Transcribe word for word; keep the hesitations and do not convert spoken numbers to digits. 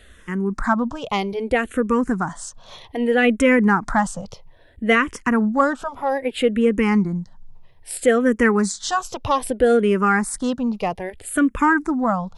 and would probably end in death for both of us, and that I dared not press it. That, at a word from her, it should be abandoned. Still, that there was just a possibility of our escaping together to some part of the world